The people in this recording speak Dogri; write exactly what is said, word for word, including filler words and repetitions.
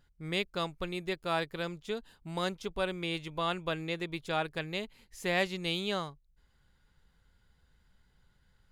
में कंपनी दे कार्यक्रम च मंच पर मेजबान बनने दे बिचार कन्नै सैह्‌ज नेईं आं।